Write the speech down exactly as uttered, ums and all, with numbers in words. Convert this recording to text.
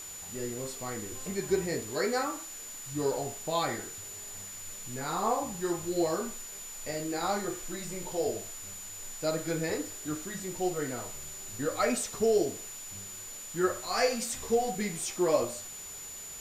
Yeah, you must find it. Give you a good hint. Right now, you're on fire. Now you're warm, and now you're freezing cold. Is that a good hint? You're freezing cold right now. You're ice cold. You're ice cold, baby scrubs.